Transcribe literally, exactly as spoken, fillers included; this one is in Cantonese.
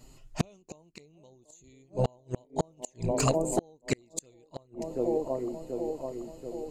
香港警務處網絡安全及科技罪案